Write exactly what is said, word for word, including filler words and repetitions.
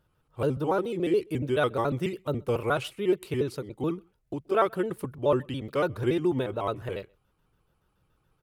हल्द्वानी में इंदिरा गांधी अंतर्राष्ट्रीय खेल संकुल उत्तराखंड फ़ुटबॉल टीम का घरेलू मैदान है।